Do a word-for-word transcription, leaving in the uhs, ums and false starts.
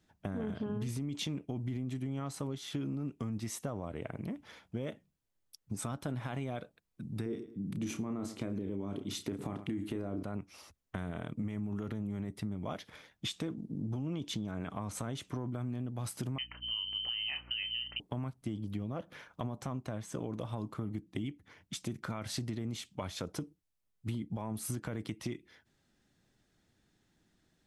Ee, hı hı. Bizim için o Birinci Dünya Savaşı'nın öncesi de var yani. Ve zaten her yerde düşman askerleri var. İşte farklı ülkelerden e, memurların yönetimi var. İşte bunun için yani asayiş problemlerini bastırmak diye gidiyorlar. Ama tam tersi orada halkı örgütleyip işte karşı direniş başlatıp bir bağımsızlık hareketi